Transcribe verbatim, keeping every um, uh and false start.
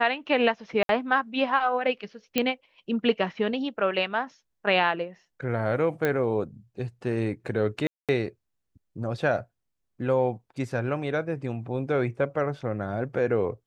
pensar en que la sociedad es más vieja ahora y que eso sí tiene implicaciones y problemas reales. Claro, pero este, creo que, no, o sea, lo, quizás lo miras desde un punto de vista personal, pero